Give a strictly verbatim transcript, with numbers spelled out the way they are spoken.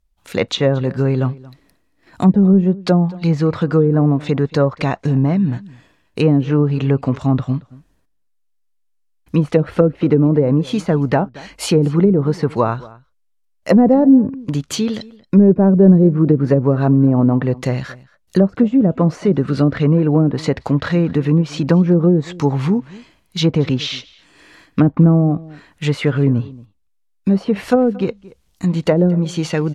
Fletcher le goéland. En te rejetant, les autres goélands n'ont fait de tort qu'à eux-mêmes, et un jour ils le comprendront. Mister Fogg fit demander à Missis Aouda si elle voulait le recevoir. « Madame, dit-il, me pardonnerez-vous de vous avoir amené en Angleterre? Lorsque j'eus la pensée de vous entraîner loin de cette contrée devenue si dangereuse pour vous, j'étais riche. Maintenant, je suis ruiné. »« Monsieur Fogg, dit alors Missis Aouda,